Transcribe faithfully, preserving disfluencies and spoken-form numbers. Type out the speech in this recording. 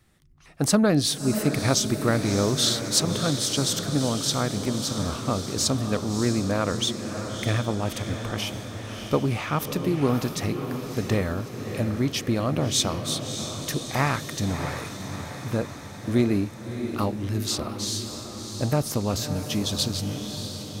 And sometimes we think it has to be grandiose. Sometimes just coming alongside and giving someone a hug is something that really matters. It can have a lifetime impression. But we have to be willing to take the dare and reach beyond ourselves to act in a way that really outlives us. And that's the lesson of Jesus, isn't it?